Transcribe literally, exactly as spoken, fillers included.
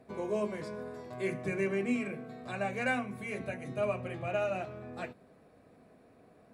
Gómez este, de venir a la gran fiesta que estaba preparada aquí.